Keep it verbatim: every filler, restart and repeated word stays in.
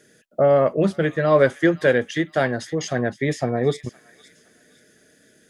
uh, usmjeriti na ove filtere čitanja, slušanja, pisanja i usmjeriti